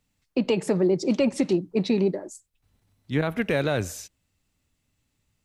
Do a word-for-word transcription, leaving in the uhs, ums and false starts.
it takes a village. It takes a team. It really does. You have to tell us.